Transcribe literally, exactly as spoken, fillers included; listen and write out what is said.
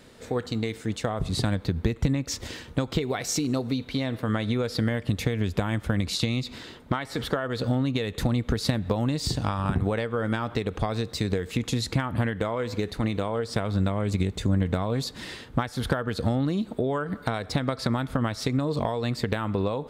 fourteen day free trial if you sign up to Bitfinex. No K Y C, no V P N for my U S American traders dying for an exchange. My subscribers only get a twenty percent bonus on whatever amount they deposit to their futures account. one hundred dollars, you get twenty dollars. one thousand dollars, you get two hundred dollars. My subscribers only, or uh, ten bucks a month for my signals. All links are down below.